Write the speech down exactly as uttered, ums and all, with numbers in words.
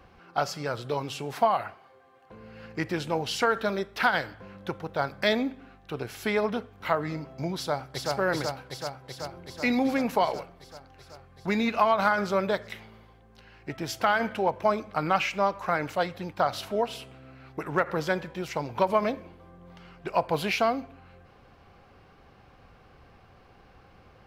as he has done so far. It is now certainly time to put an end to the failed Karim Musa experiment. In moving forward, we need all hands on deck. It is time to appoint a national crime-fighting task force with representatives from government, the opposition,